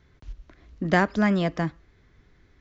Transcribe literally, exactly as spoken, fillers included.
да планета